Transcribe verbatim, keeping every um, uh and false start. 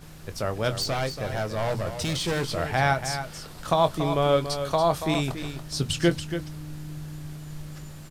It's our website that has all of our t-shirts, our hats, coffee mugs, coffee, subscription.